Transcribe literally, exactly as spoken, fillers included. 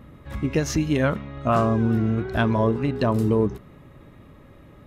You can see here um, I'm already download